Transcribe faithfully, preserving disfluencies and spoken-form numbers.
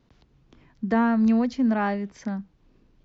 да мне очень нравится